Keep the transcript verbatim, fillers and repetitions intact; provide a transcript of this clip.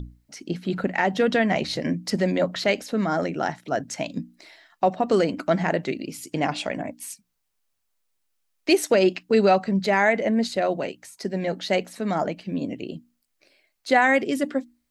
if you could add your donation to the Milkshakes for Marley Lifeblood team. I'll pop a link on how to do this in our show notes. This week, we welcome Jared and Michelle Weeks to the Milkshakes for Marley community. Jared is a